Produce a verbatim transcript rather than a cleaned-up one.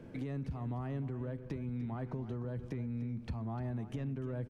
Again, Tom Eyen directing, Michael directing, Tom Eyen again directing.